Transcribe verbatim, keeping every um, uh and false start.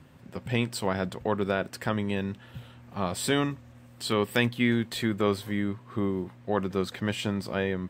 the paint, so I had to order that. It's coming in uh, soon. So thank you to those of you who ordered those commissions. I am